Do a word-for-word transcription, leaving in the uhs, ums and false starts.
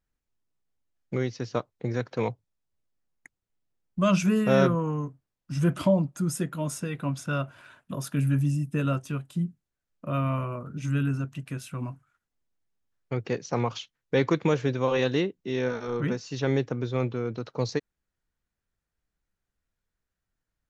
Oui, c'est ça, exactement. Ben, je vais, Euh, euh, je vais prendre tous ces conseils comme ça lorsque je vais visiter la Turquie. Euh, je vais les appliquer sûrement. ok, ça marche. Bah, écoute, moi, je vais devoir y aller et euh, bah, Oui. si jamais tu as besoin de d'autres conseils,